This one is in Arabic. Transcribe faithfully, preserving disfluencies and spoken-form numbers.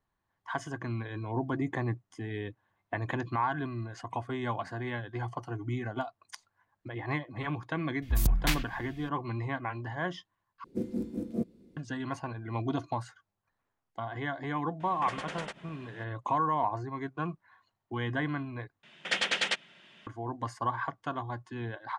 تحسسك إن إن أوروبا دي كانت آه، يعني كانت معالم ثقافية وأثرية ليها فترة كبيرة. لأ، يعني هي هي مهتمة جدًا، مهتمة بالحاجات دي رغم إن هي ما عندهاش زي مثلًا اللي موجودة في مصر. فهي هي أوروبا عامةً آآ قارة عظيمة جدًا، ودايمًا في أوروبا الصراحة حتى لو هت